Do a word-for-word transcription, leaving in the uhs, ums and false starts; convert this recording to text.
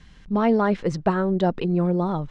My life is bound up in your love.